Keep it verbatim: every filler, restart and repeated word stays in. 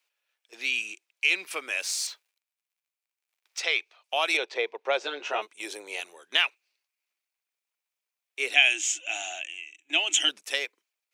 the infamous tape, audio tape of President Trump using the N-word. Now, it has, uh, no one's heard the tape.